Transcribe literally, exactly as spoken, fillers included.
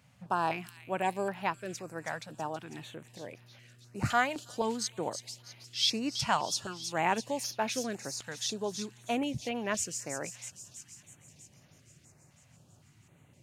by whatever happens with regard to ballot initiative three. Behind closed doors, she tells her radical special interest group she will do anything necessary